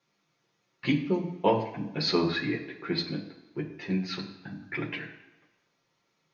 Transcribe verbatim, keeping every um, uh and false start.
People often associate Christmas with tinsel and glitter.